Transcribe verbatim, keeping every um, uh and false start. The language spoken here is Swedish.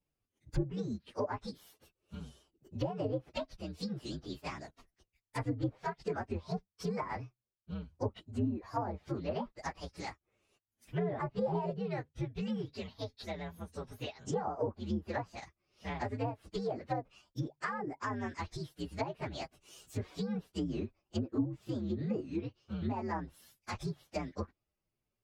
publik och artist. Den respekten finns ju inte i stand-up. Alltså det faktum att du häcklar mm. och du har full rätt att häckla. Mm. Att det är ju när publiken häcklar den som står på scen. Ja, och vice versa. Mm. Alltså det här spelet, för att i all annan artistisk verksamhet så finns det ju en osynlig mur mm. mellan artisten och